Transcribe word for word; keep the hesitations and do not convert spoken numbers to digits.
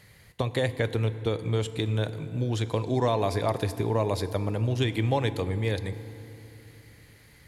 On kehkeytynyt myöskin muusikon urallasi, artistiurallasi tämmöinen musiikin monitoimimies, niin